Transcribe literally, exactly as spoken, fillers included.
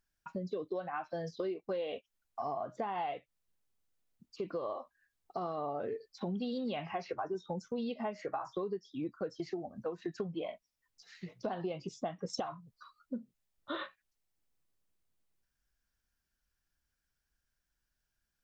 分就多拿分，所以会呃在这个呃从第一年开始吧，就从初一开始吧，所有的体育课其实我们都是重点就是锻炼这三个项目。